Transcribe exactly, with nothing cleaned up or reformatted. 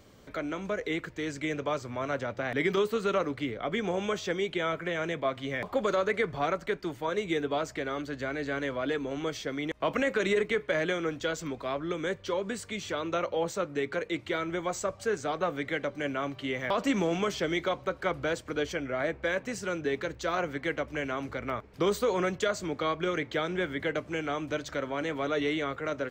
का नंबर एक तेज गेंदबाज माना जाता है। लेकिन दोस्तों जरा रुकिए, अभी मोहम्मद शमी के आंकड़े आने बाकी हैं। आपको बता दें कि भारत के तूफानी गेंदबाज के नाम से जाने जाने वाले मोहम्मद शमी ने अपने करियर के पहले उनचास मुकाबलों में चौबीस की शानदार औसत देकर इक्यानवे व सबसे ज्यादा विकेट अपने नाम किए हैं। साथ ही मोहम्मद शमी का अब तक का बेस्ट प्रदर्शन रहा है पैंतीस रन देकर चार विकेट अपने नाम करना। दोस्तों उनचास मुकाबले और इक्यानवे विकेट अपने नाम दर्ज करवाने वाला यही आंकड़ा